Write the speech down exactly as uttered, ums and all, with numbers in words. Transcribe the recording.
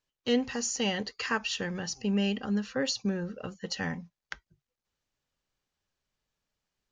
En passant capture must be made on the first move of the turn.